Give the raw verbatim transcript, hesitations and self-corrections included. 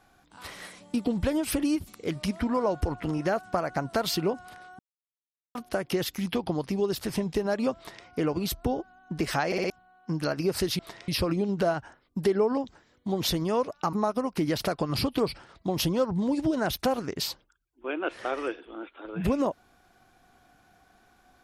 Y Cumpleaños Feliz, el título, la oportunidad para cantárselo, carta que ha escrito con motivo de este centenario el obispo de Jaén, de la diócesis oriunda de Lolo, Monseñor Almagro, que ya está con nosotros. Monseñor, muy buenas tardes. Buenas tardes, buenas tardes. Bueno,